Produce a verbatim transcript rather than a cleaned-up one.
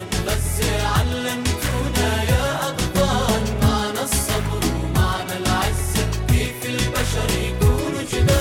بس علمتونا يا أبطال، معنا الصبر ومعنا العزة، كيف البشر يكونوا جبال.